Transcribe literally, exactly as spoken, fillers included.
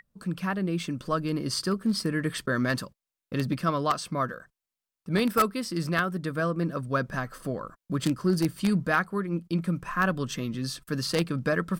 concatenation plugin is still considered experimental. It has become a lot smarter. The main focus is now the development of Webpack four, which includes a few backward and incompatible changes for the sake of better performance